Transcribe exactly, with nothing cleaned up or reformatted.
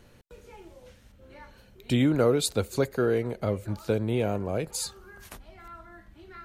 Do you notice the flickering of the neon lights?